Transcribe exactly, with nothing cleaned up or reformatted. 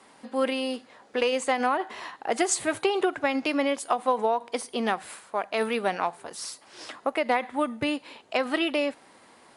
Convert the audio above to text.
Puri place and all, uh, just fifteen to twenty minutes of a walk is enough for every one of us. Okay, that would be every day